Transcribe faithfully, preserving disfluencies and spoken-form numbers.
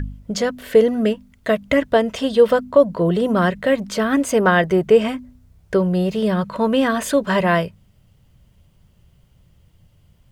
जब फिल्म में कट्टरपंथी युवक को गोली मारकर जान से मार देते हैं तो मेरी आँखों में आँसू भर आए।